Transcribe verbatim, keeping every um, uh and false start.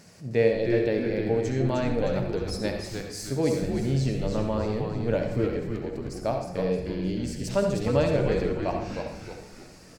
でだいたいごじゅうまんえんぐらいになってですね、すごいよね、にじゅうななまんえんぐらい増えてるということですが、えー、言い過ぎさんじゅうにまんえんぐらい増えてるのか。